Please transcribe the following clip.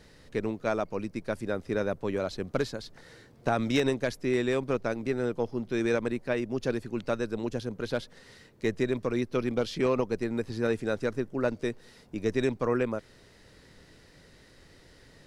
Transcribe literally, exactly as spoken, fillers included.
que nunca la política financiera de apoyo a las empresas. También en Castilla y León, pero también en el conjunto de Iberoamérica hay muchas dificultades de muchas empresas que tienen proyectos de inversión o que tienen necesidad de financiar circulante y que tienen problemas.